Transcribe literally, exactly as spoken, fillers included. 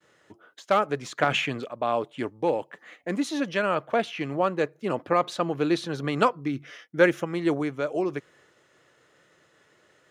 start the discussions about your book. And this is a general question, one that, you know, perhaps some of the listeners may not be very familiar with uh, all of the